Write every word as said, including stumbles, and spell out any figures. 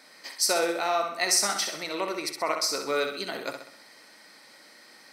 So um, as such, I mean, a lot of these products that were, you know,